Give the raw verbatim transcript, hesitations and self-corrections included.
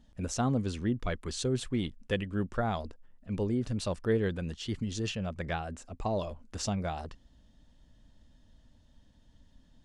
and the sound of his reed pipe was so sweet that he grew proud, and believed himself greater than the chief musician of the gods, Apollo, the sun god.